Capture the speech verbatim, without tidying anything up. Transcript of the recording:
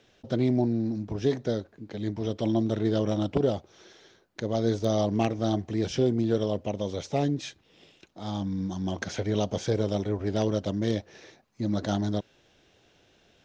Tenim un, un projecte que li hem posat el nom de Ridaura Natura, que va des del marc d'ampliació i millora del Parc dels Estanys, amb, amb el que seria la passera del riu Ridaura també, i amb l'acabament del